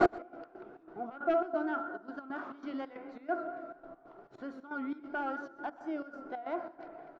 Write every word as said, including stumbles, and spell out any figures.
On va pas vous en, vous en infliger la lecture. Ce sont huit pages assez austères.